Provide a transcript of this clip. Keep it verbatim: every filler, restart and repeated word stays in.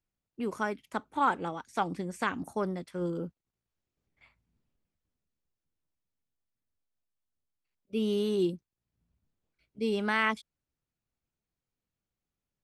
อยู่คอยซัพพอร์ตเราอะสองถึงสามคนน่ะเธอดีดีมาก